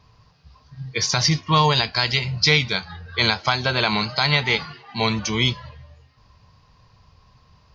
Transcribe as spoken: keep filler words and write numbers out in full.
Está situado en la calle Lleida, en la falda de la montaña de Montjuïc.